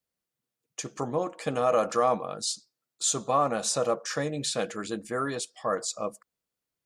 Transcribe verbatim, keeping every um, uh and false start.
To promote Kannada dramas, Subbana set up training centres in various parts of